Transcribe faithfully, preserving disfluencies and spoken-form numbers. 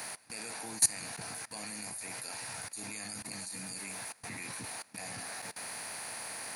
Better Call Saul, born in Africa, Juliana Kanizumari, did it, and